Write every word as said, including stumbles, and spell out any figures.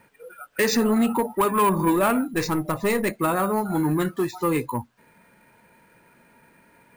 Es el único pueblo rural de Santa Fe declarado monumento histórico.